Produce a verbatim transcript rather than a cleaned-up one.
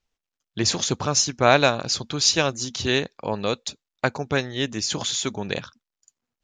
Les sources principales sont aussi indiquées en note, accompagnées des sources secondaires.